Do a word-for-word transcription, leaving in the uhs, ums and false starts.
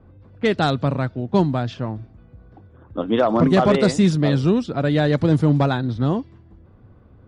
Què tal per RAC u? Com va això? Doncs mira, Perquè ja porta sis mesos, ara ja, ja podem fer un balanç, no?